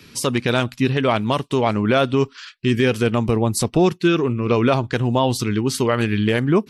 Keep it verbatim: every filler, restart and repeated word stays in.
بكلام كتير حلو عن مرته وعن أولاده. he they're their number one supporter، وإنه لولاهم كان هو ما وصل اللي وصل وعمل اللي عمله.